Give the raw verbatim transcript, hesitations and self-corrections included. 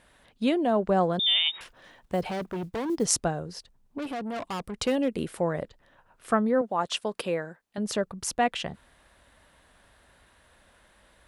You know well enough that had we been disposed, we had no opportunity for it, from your watchful care and circumspection.